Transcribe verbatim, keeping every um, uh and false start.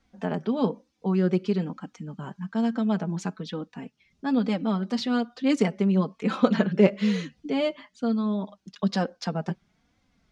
ったらどう応用できるのかっていうのがなかなかまだ模索状態なので、まあ、私はとりあえずやってみようっていう方なので、うん、でそのお茶、茶畑